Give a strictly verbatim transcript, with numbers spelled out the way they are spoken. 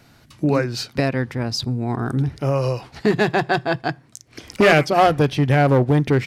was... Better dress warm. Oh. Yeah, it's odd that you'd have a winter